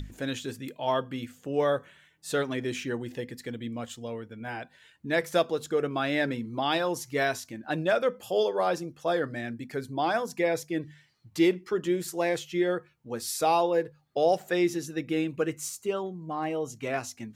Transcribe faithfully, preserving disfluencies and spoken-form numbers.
Finished as the R B four. Certainly this year, we think it's going to be much lower than that. Next up, let's go to Miami. Myles Gaskin, another polarizing player, man, because Myles Gaskin did produce last year, was solid, all phases of the game, but it's still Myles Gaskin.